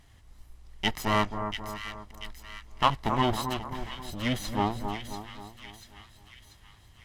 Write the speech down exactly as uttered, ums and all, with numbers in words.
It's uh, not the most useful